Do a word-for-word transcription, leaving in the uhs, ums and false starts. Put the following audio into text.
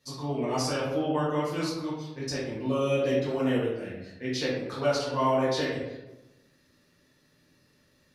Physical, when I say a full workout physical, they taking blood, they doing everything. They checking cholesterol, they checking